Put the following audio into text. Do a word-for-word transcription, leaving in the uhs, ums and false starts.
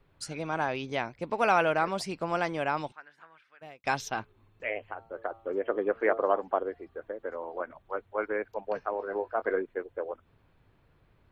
O sea, qué maravilla. Qué poco la valoramos y cómo la añoramos cuando estamos fuera de casa. Exacto, exacto. Y eso que yo fui a probar un par de sitios, ¿eh? Pero bueno, vuelves con buen sabor de boca, pero dices que bueno.